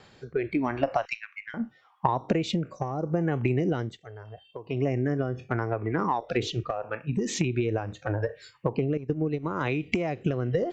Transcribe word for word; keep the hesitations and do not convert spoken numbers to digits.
Twenty ஒன்ல பார்த்தீங்க அப்படின்னா ஆப்ரேஷன் கார்பன் அப்படின்னு லான்ச் பண்ணாங்க. ஓகேங்களா, என்ன லான்ச் பண்ணாங்க அப்படின்னா ஆப்ரேஷன் கார்பன். இது சிபிஐ லான்ச் பண்ணது. ஓகேங்களா, இது மூலிமா ஐடி ஆக்டில் வந்து